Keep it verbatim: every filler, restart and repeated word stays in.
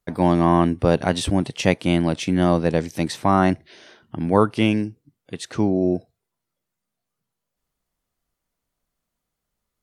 going on, but I just wanted to check in, let you know that everything's fine. I'm working. It's cool.